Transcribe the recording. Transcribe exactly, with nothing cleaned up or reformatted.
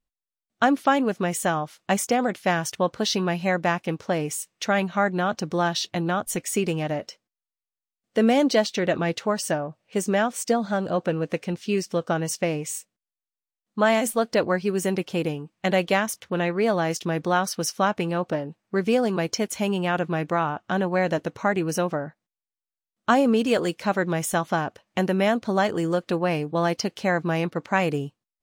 I'm fine with myself, I stammered fast while pushing my hair back in place, trying hard not to blush and not succeeding at it. The man gestured at my torso, his mouth still hung open with the confused look on his face. My eyes looked at where he was indicating, and I gasped when I realized my blouse was flapping open, revealing my tits hanging out of my bra, unaware that the party was over. I immediately covered myself up, and the man politely looked away while I took care of my impropriety.